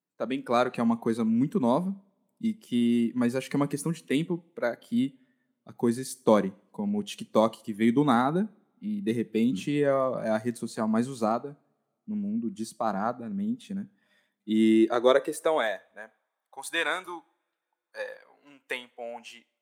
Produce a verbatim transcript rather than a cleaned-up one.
tá bem claro que é uma coisa muito nova, e que, mas acho que é uma questão de tempo para que a coisa estoure, como o TikTok, que veio do nada e, de repente, hum. é, a, é a rede social mais usada no mundo, disparadamente, né? E agora a questão é, né, considerando é, um tempo onde